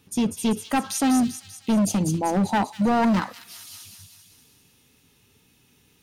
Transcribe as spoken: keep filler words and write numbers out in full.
節節急升，變成冇殼蝸牛